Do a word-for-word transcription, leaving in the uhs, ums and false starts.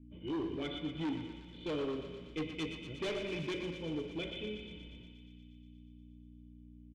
Ooh, watch the view. So it, it's definitely different from reflections.